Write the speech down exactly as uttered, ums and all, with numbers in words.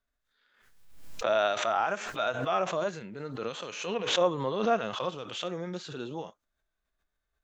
ف... فعارف بقت بعرف اوازن بين الدراسه والشغل بسبب الموضوع ده، لان خلاص بقى بشتغل يومين بس في الاسبوع.